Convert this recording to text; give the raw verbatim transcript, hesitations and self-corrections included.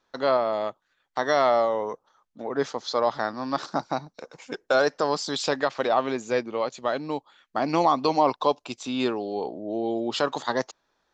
حاجة حاجة مقرفة بصراحة يعني أنا يعني أنت بص بتشجع فريق عامل إزاي دلوقتي، مع إنه مع إنهم عندهم ألقاب كتير و... و... وشاركوا في حاجات